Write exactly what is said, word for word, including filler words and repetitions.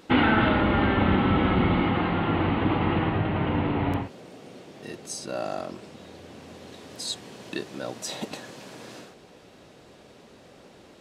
It's, uh, it's a bit melted.